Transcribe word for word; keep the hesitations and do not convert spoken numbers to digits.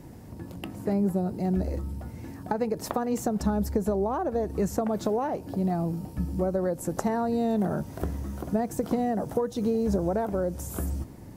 things, and it, I think it's funny sometimes because a lot of it is so much alike, you know, whether it's Italian or Mexican or Portuguese or whatever. It's